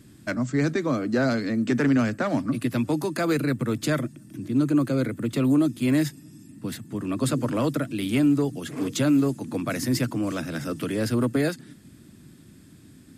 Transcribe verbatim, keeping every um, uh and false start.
¿no? Fíjate ya en qué términos estamos, ¿no? Y que tampoco cabe reprochar, entiendo que no cabe reprochar alguno quienes, pues por una cosa por la otra, leyendo o escuchando con comparecencias como las de las autoridades europeas,